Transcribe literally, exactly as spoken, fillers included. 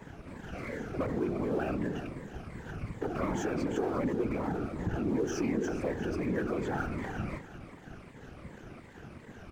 But we will end it. The process has already begun, and we'll see its effect as the year goes on.